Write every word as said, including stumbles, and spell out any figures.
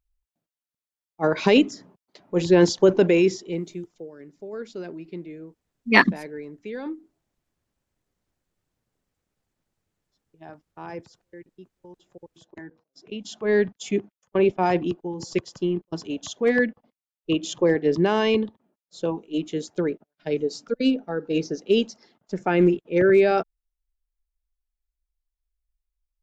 our height, which is going to split the base into four and four so that we can do yeah. the Pythagorean theorem. We have five squared equals four squared plus h squared. Two, twenty-five equals sixteen plus h squared. H squared is nine, so h is three. Our height is three, our base is eight. To find the area